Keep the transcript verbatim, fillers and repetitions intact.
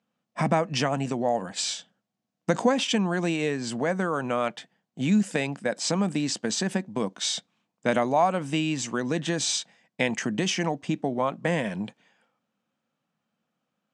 How about Johnny the Walrus? The question really is whether or not you think that some of these specific books that a lot of these religious and traditional people want banned